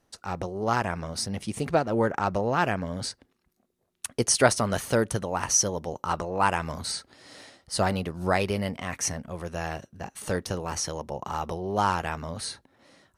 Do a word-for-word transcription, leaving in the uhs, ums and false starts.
abláramos. And if you think about that word abláramos, it's stressed on the third to the last syllable, habláramos. So I need to write in an accent over that, that third to the last syllable, habláramos.